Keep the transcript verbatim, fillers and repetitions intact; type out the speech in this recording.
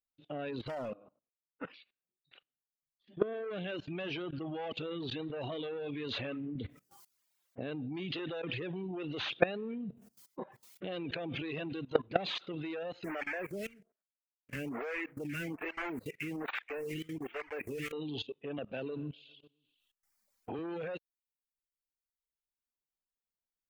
Isaiah. Who hath measured the waters in the hollow of his hand, and meted out heaven with the span, and comprehended the dust of the earth in a measure, and weighed the mountains in scales and the hills in a balance? Who hath